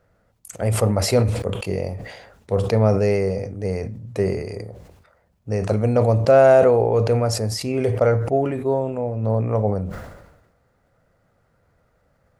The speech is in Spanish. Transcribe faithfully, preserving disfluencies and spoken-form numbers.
a información, porque por temas de, de, de- de tal vez no contar o, o temas sensibles para el público, no, no, no lo comento.